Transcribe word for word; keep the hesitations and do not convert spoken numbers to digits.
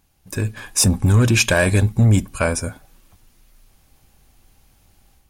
Sind nur die steigenden Mietpreise.